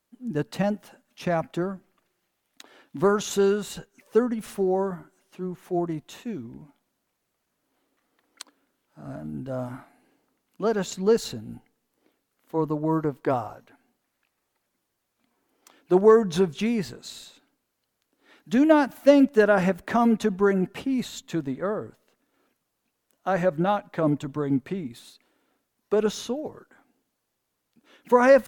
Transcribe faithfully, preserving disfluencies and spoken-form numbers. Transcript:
the tenth chapter, verses thirty-four through forty-two. And uh, let us listen for the word of God. The words of Jesus. Do not think that I have come to bring peace to the earth. I have not come to bring peace, but a sword. For I have